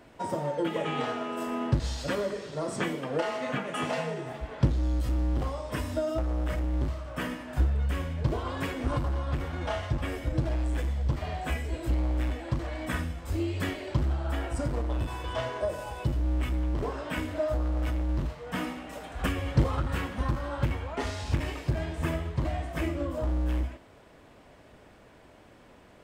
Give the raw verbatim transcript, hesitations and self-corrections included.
So everybody, alright, now sing alright.